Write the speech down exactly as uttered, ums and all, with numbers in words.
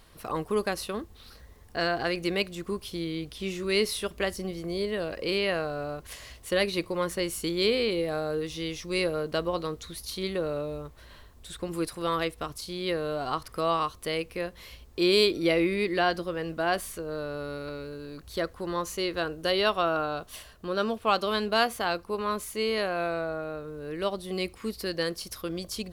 enfin, en colocation, euh, avec des mecs du coup qui, qui jouaient sur platine vinyle. Et euh, c'est là que j'ai commencé à essayer. Et euh, j'ai joué euh, d'abord dans tout style, euh, tout ce qu'on pouvait trouver en rave party, euh, hardcore, hardtech. Et il y a eu la drum and bass euh, qui a commencé... D'ailleurs, euh, mon amour pour la drum and bass a commencé euh, lors d'une écoute d'un titre mythique